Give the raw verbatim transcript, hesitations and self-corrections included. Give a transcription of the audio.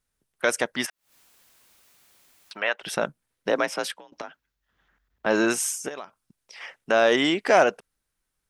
Por causa que a pista é metros, sabe? Daí é mais fácil de contar. Mas às vezes, sei lá. Daí, cara,